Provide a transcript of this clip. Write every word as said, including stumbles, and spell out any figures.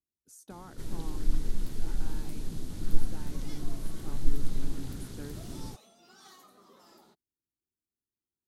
start from I was diagnosed twelve years ago when I was thirty.